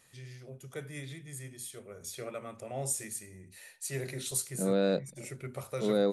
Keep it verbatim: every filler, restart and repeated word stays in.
J'ai- En tout cas, des- j'ai des idées sur, euh, sur la maintenance. Et c'est, s'il y a quelque chose qui Ouais, s'intéresse, je peux partager. ouais,